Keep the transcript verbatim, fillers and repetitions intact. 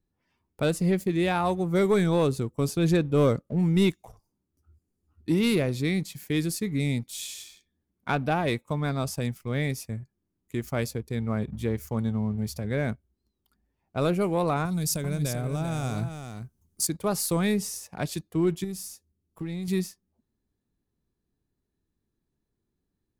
para se referir a algo vergonhoso, constrangedor, um mico. E a gente fez o seguinte. A Dai, como é a nossa influencer, que faz sorteio de iPhone no, no Instagram, ela jogou lá no Instagram, no Instagram dela, dela situações, atitudes, cringes